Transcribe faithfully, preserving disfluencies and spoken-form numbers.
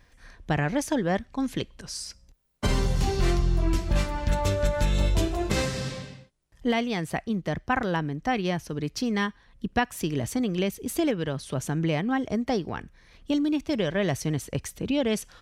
para resolver conflictos. La Alianza Interparlamentaria sobre China, I P A C siglas en inglés, celebró su asamblea anual en Taiwán y el Ministerio de Relaciones Exteriores